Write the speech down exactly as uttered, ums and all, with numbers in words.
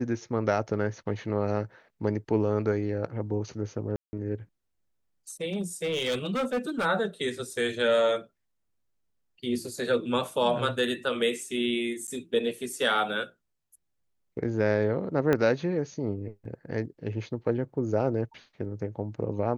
desse mandato, né? Se continuar manipulando aí a, a bolsa dessa maneira. Sim, sim, eu não duvido nada que isso seja que isso seja alguma forma É, dele também se, se beneficiar, né? pois é, eu, na verdade, assim, é- a gente não pode acusar, né? Porque não tem como provar,